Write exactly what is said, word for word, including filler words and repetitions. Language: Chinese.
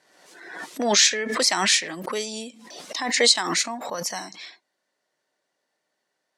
牧师不想使人皈依，他只想生活在